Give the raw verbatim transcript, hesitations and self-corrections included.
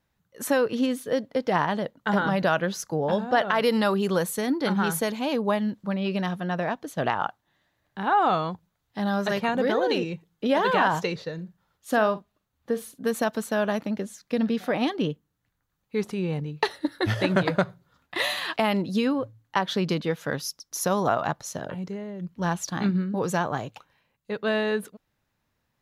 So he's a, a dad at, uh-huh. at my daughter's school, oh. but I didn't know he listened. And uh-huh. he said, hey, when when are you going to have another episode out? Oh. And I was like, accountability really? Yeah. At the gas station. So this this episode, I think, is going to be for Andy. Here's to you, Andy. Thank you. And you actually did your first solo episode. I did. Last time. Mm-hmm. What was that like? It was